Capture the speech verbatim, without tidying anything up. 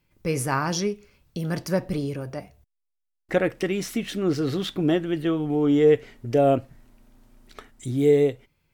pejzaži i mrtve prirode. Karakteristično za Zuzku Medvedovu je da je